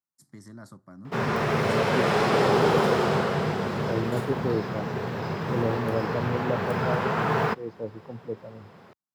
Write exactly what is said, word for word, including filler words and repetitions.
Espese la sopa, ¿no? Hay una que se deshace, el hornear también la papa se deshace completamente.